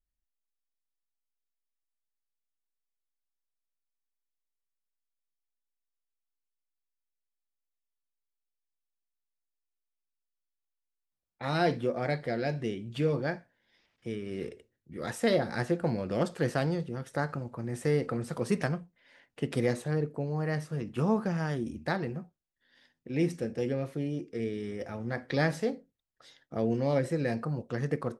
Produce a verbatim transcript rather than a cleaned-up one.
Ah, yo, ahora que hablas de yoga, eh, yo hace, hace como dos, tres años yo estaba como con ese, con esa cosita, ¿no? Que quería saber cómo era eso del yoga y, tales, ¿no? Listo, entonces yo me fui eh, a una clase, a uno a veces le dan como clases de, cor-